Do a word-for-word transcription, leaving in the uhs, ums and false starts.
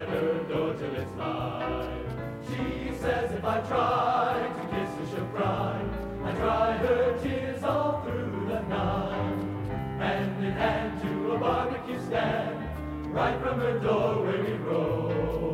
Go till it's live. She says if I try to kiss her, she'll cry. I dry her tears all through the night. Hand in hand to a barbecue stand, right from her door where we roll.